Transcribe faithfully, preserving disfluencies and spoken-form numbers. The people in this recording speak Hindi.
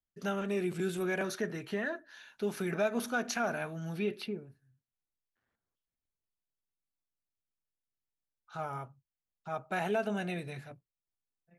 जितना मैंने रिव्यूज वगैरह उसके देखे हैं, तो फीडबैक उसका अच्छा आ रहा है, वो मूवी अच्छी है। हाँ। हाँ, पहला तो मैंने भी देखा।